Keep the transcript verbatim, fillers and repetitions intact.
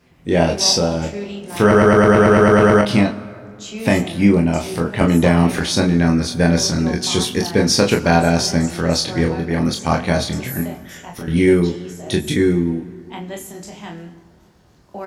Yeah, it's uh, for I can't thank you enough for coming down, for sending down this venison. It's just it's been such a badass thing for us to be able to be on this podcasting journey, for you to do